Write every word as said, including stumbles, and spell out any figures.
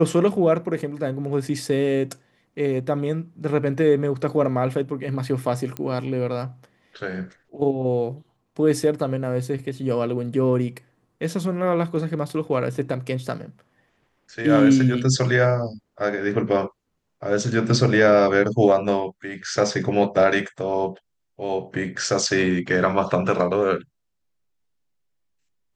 Lo suelo jugar, por ejemplo, también como vos decís, Set. Eh, también de repente me gusta jugar Malphite porque es demasiado fácil jugarle, ¿verdad? Sí. O puede ser también a veces, qué sé yo, algo en Yorick. Esas son una de las cosas que más suelo jugar, a veces Tahm Kench también. Sí, a veces yo te Y solía, ah, que- disculpa, a veces yo te solía ver jugando picks así como Taric Top o picks así que eran bastante raros de ver.